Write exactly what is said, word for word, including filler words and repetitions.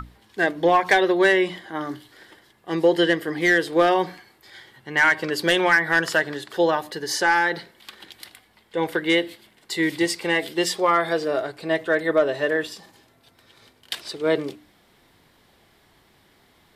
that block out of the way, um, unbolted him from here as well, and now I can, this main wiring harness I can just pull off to the side. Don't forget to disconnect. This wire has a, a connect right here by the headers, so go ahead and